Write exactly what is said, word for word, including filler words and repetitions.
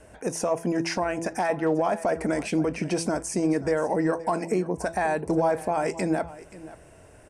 itself and you're trying to add your Wi-Fi connection, but you're just not seeing it there, or you're unable to add the Wi-Fi in that